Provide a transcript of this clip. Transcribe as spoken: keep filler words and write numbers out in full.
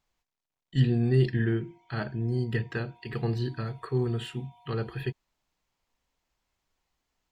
Il naît le à Niigata et grandit à Kōnosu dans la préfecture.